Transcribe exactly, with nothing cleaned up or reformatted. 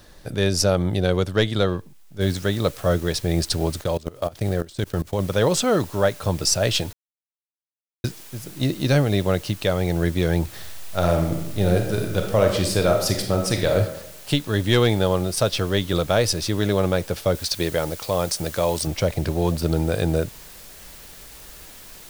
There's, um, you know, with regular those regular progress meetings towards goals, I think they're super important, but they're also a great conversation. You, you don't really want to keep going and reviewing, um, you know, the, the products you set up six months ago. Keep reviewing them on such a regular basis. You really want to make the focus to be around the clients and the goals and tracking towards them and the, and the